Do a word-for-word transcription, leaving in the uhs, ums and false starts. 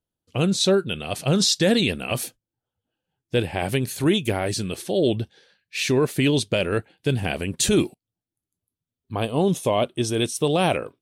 uncertain enough, unsteady enough, that having three guys in the fold sure feels better than having two. My own thought is that it's the latter.